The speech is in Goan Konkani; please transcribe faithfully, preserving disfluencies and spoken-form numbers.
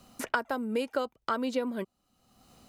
आतां मेकअप आमी जे म्हण